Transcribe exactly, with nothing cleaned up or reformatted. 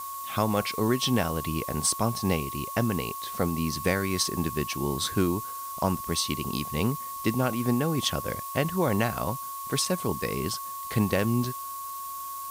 how much originality and spontaneity emanate from these various individuals who, on the preceding evening, did not even know each other, and who are now, for several days, condemned